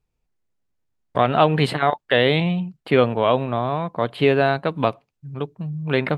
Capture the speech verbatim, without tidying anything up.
Còn ông thì sao? Cái trường của ông nó có chia ra cấp bậc lúc lên cấp